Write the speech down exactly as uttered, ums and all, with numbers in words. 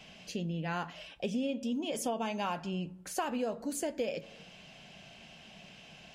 ခြေအနေကအရင်ဒီနှစ်အစောပိုင်းကဒီစပြီးတော့ကူးစက်တဲ့